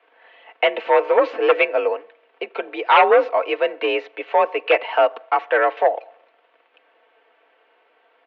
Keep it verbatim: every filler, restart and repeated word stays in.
And for those living alone, it could be hours or even days before they get help after a fall.